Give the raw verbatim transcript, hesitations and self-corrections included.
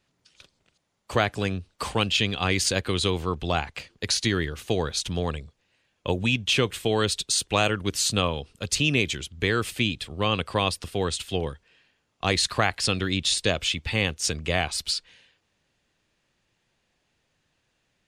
Crackling, crunching ice echoes over black. Exterior, forest, morning. A weed-choked forest splattered with snow. A teenager's bare feet run across the forest floor. Ice cracks under each step. She pants and gasps.